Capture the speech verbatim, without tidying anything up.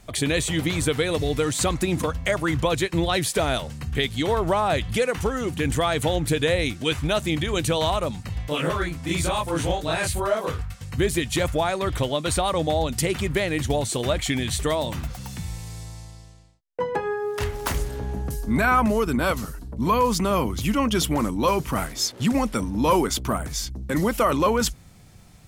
Trucks and S U Vs available, there's something for every budget and lifestyle. Pick your ride, get approved, and drive home today with nothing due until autumn. But hurry, these offers won't last forever. Visit Jeff Weiler Columbus Auto Mall and take advantage while selection is strong. Now more than ever, Lowe's knows you don't just want a low price, you want the lowest price. And with our lowest